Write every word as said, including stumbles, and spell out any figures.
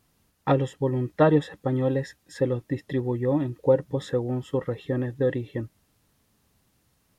A los voluntarios españoles se los distribuyó en cuerpos según sus regiones de origen.